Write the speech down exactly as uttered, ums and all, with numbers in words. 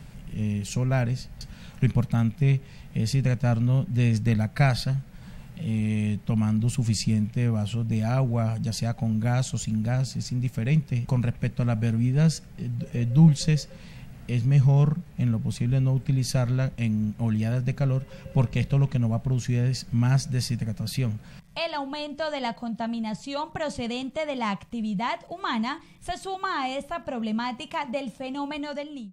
eh, solares. Lo importante es hidratarnos desde la casa, eh, tomando suficientes vasos de agua, ya sea con gas o sin gas, es indiferente. Con respecto a las bebidas eh, dulces, es mejor en lo posible no utilizarla en oleadas de calor, porque esto lo que nos va a producir es más deshidratación. El aumento de la contaminación procedente de la actividad humana se suma a esta problemática del fenómeno del Niño.